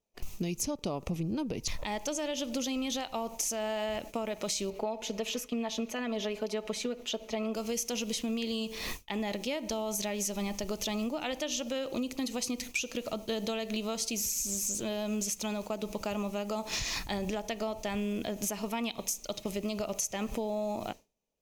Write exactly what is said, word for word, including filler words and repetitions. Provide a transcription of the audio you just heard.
No i co to powinno być? To zależy w dużej mierze od pory posiłku. Przede wszystkim naszym celem, jeżeli chodzi o posiłek przedtreningowy, jest to, żebyśmy mieli energię do zrealizowania tego treningu, ale też, żeby uniknąć właśnie tych przykrych dolegliwości z, z, ze strony układu pokarmowego. Dlatego ten zachowanie od, odpowiedniego odstępu